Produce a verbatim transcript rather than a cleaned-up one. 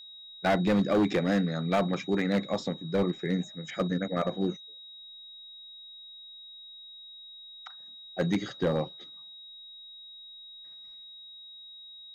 لاعب جامد قوي كمان، يعني لاعب مشهور هناك اصلا في الدوري الفرنسي، مفيش حد هناك ما يعرفوش. اديك اختيارات.